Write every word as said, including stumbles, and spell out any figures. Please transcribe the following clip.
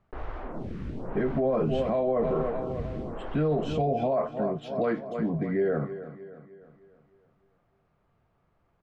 It was, however, still so hot for its flight through the air.